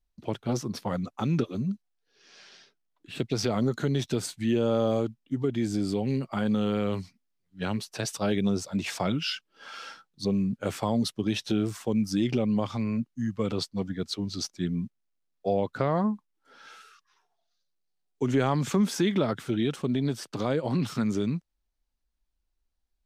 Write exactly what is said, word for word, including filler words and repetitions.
Podcast, und zwar einen anderen. Ich habe das ja angekündigt, dass wir über die Saison eine, wir haben es Testreihe genannt, das ist eigentlich falsch, so ein Erfahrungsberichte von Seglern machen über das Navigationssystem Orca. Und wir haben fünf Segler akquiriert, von denen jetzt drei online sind.